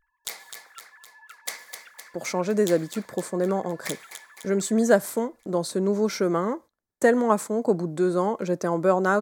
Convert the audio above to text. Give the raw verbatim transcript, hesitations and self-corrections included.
pour changer des habitudes profondément ancrées. Je me suis mise à fond dans ce nouveau chemin, tellement à fond qu'au bout de deux ans, j'étais en burn-out